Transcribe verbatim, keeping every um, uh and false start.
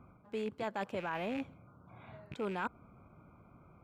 ပေးပြသခဲ့ပါတယ်ထို့နောက်